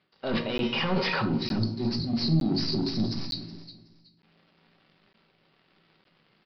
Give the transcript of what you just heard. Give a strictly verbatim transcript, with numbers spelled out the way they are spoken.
of a counterculture.